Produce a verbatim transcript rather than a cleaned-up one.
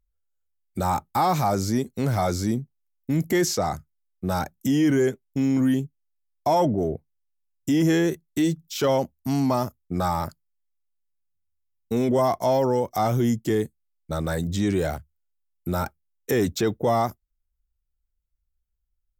na-ahazi nhazi, nkesa na ire nri, ọgwụ, ihe ịchọ mma na ngwa ọrụ ahụike na Naịjirịa, na-echekwa